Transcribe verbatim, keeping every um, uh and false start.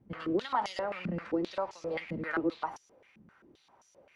de alguna manera un reencuentro con mi anterior agrupación.